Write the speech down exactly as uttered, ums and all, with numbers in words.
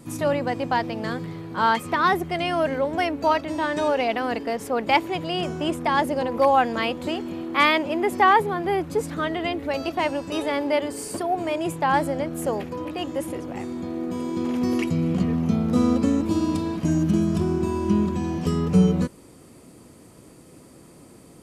Story பற்றி பார்த்தீங்கன்னா ஸ்டார்ஸுக்குனே ஒரு ரொம்ப இம்பார்ட்டண்ட்டான ஒரு இடம் இருக்குது. So definitely these stars gonna go on my tree. And in the stars வந்து just one hundred twenty-five rupees and there is so many stars in it, so take this as well.